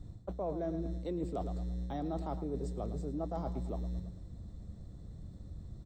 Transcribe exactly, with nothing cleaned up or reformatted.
a problem in the flock. I am not happy with this flock. This is not a happy flock.